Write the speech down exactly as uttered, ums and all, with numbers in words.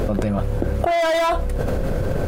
本当今これあれよ